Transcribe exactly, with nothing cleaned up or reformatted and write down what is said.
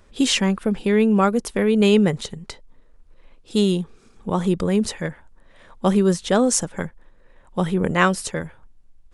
He shrank from hearing Margaret's very name mentioned. He, while he blamed her, while he was jealous of her, while he renounced her,